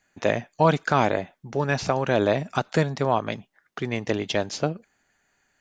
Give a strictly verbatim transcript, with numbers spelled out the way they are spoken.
oricare, bune sau rele, atârni de oameni, prin inteligență,